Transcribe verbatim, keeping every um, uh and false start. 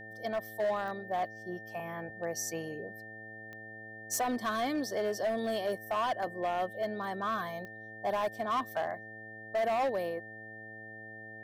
in a form that he can receive. Sometimes it is only a thought of love in my mind that I can offer, but always